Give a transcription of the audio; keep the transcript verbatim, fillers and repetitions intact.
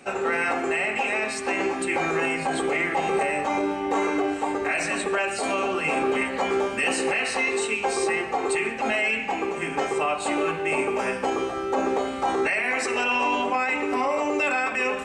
The ground, and he asked them to raise his weary head. As his breath slowly went, this message he sent to the maid who thought she would be wed. There's a little white home that I built